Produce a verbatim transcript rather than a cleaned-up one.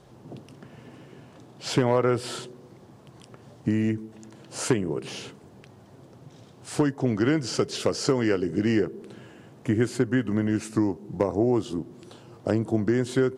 Senhoras e senhores, foi com grande satisfação e alegria que recebi do ministro Barroso a incumbência